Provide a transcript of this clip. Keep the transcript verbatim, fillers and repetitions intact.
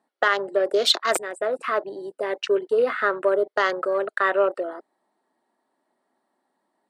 بنگلادش از نظر طبیعی در جلگه هموار بنگال قرار دارد.